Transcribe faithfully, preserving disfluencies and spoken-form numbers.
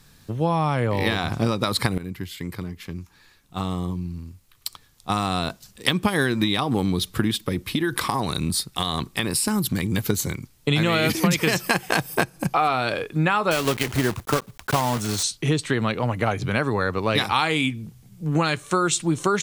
Wild. Yeah, I thought that was kind of an interesting connection. Um, uh, Empire, the album, was produced by Peter Collins, um, and it sounds magnificent. And you I know, mean, it's funny because uh, now that I look at Peter Collins' history, I'm like, oh my God, he's been everywhere. But like, yeah. I, when I first, we first